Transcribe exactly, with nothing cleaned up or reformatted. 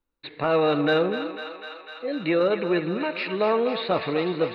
Power known, endured with much long suffering the